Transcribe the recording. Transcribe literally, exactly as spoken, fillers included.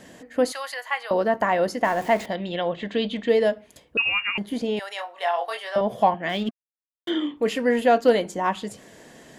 说休息的太久，我在打游戏打的太沉迷了，我是追剧追的剧情也有点无聊，我会觉得我恍然一我是不是需要做点其他事情。